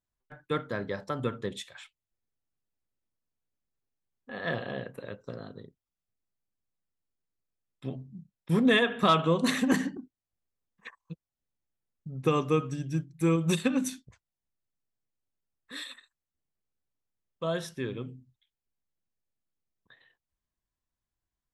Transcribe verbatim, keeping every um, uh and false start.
dört dergâhtan dört dev çıkar. Evet, evet, fena değil. Bu, bu ne? Pardon. Da da di di da da. Başlıyorum.